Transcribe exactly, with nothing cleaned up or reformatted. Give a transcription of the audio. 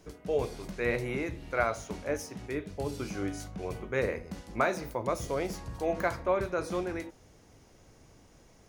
ponto t r e traço s p ponto jus ponto b r. Mais informações com o cartório da Zona Eleitoral.